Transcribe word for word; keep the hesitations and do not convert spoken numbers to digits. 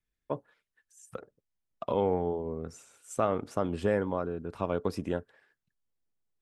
Bon, ça, oh, ça, ça me gêne, moi, le, le travail quotidien.